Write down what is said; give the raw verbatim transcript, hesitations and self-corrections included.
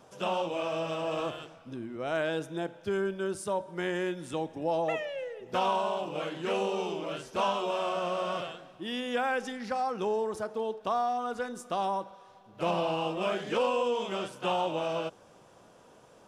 Douwe. Nu is Neptunus op mens ook wat. Douwe, jongens, douwe. Hij is in jaloers, het totaal is in staat. Douwe, jongens, douwe.